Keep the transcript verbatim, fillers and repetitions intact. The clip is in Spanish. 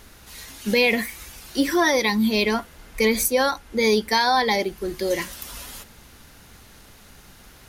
Berg, hijo de granjero, creció dedicado a la agricultura.